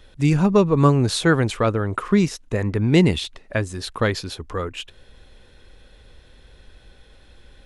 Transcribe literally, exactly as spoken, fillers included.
The hubbub among the servants rather increased than diminished as this crisis approached.